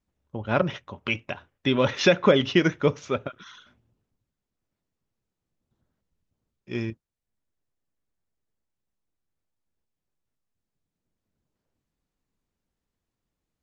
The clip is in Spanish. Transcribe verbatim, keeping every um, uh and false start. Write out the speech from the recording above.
Como que agarran escopeta. Tipo, ya es cualquier cosa. Eh,